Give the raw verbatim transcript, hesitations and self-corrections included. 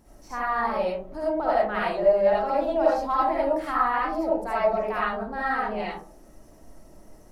ใช่เพิ่งเปิดใหม่เลยแล้วก็ยิ่งโดยเฉพาะเป็นลูกค้าที่ถูกใจบริการมากๆเนี่ย